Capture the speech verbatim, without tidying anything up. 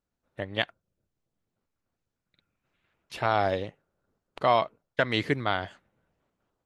อย่างเงี้ยใช่ก็จะมีขึ้นมา